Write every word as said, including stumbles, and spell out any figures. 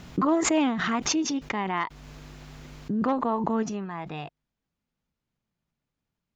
午前はちじから午後ごじまで。